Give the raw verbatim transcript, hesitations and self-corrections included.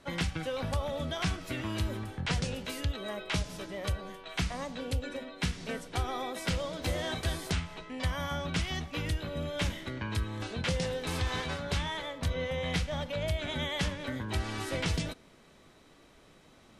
to hold on to. I need you like oxygen. I need you. It's all so different now with you. There's not magic again. Since you